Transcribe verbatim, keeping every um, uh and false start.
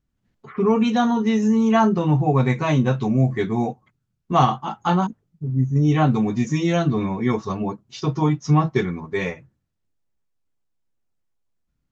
フロリダのディズニーランドの方がでかいんだと思うけど、まあ、あ、アナハイムのディズニーランドもディズニーランドの要素はもう一通り詰まってるので、